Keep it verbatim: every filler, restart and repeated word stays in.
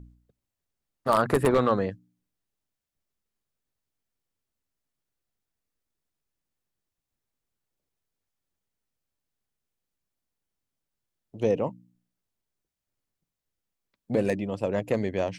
No, anche secondo me. Vero? Bella i dinosauri, anche a me piace.